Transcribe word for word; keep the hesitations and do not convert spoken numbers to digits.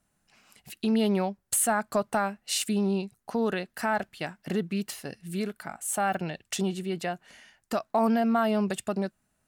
W imieniu psa, kota, świni, kury, karpia, rybitwy, wilka, sarny czy niedźwiedzia, to one mają być podmiot,